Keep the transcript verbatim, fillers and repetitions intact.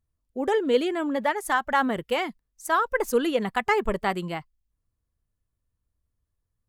உடல் மெலியணும்னு தான சாப்பிடாம இருக்கேன். சாப்பிட சொல்லி என்ன கட்டாயப்படுத்தாதீங்க.